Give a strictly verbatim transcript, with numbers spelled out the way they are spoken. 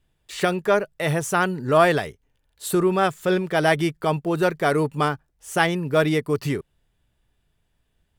शङ्कर एहसान लोयलाई सुरुमा फिल्मका लागि कम्पोजरका रूपमा साइन गरिएको थियो।